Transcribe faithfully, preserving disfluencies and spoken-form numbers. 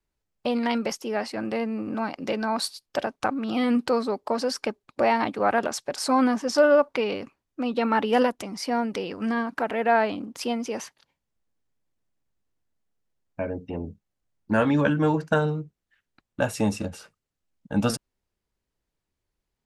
en la investigación de, nue- de nuevos tratamientos o cosas que puedan ayudar a las personas. Eso es lo que me llamaría la atención de una carrera en ciencias. Claro, entiendo. No, a mí igual me gustan las ciencias. Entonces,